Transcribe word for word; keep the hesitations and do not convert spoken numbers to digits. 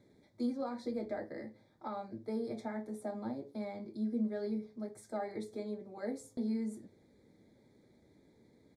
These will actually get darker. Um, they attract the sunlight, and you can really like scar your skin even worse. Use